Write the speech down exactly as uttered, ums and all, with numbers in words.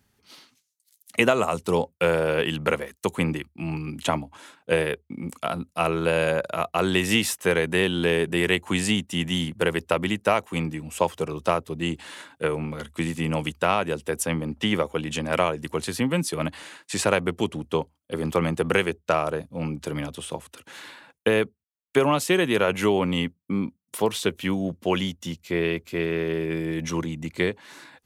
e dall'altro eh, il brevetto. Quindi mh, diciamo eh, al, al, all'esistere delle, dei requisiti di brevettabilità, quindi un software dotato di eh, un, requisiti di novità, di altezza inventiva, quelli generali di qualsiasi invenzione, si sarebbe potuto eventualmente brevettare un determinato software. Eh, per una serie di ragioni mh, forse più politiche che giuridiche,